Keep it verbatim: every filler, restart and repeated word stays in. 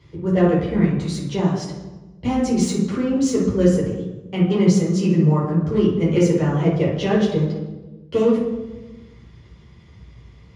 without appearing to suggest. Pansy's supreme simplicity, and innocence even more complete than Isabel had yet judged it, gave